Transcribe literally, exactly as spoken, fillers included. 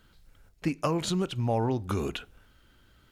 The ultimate moral good.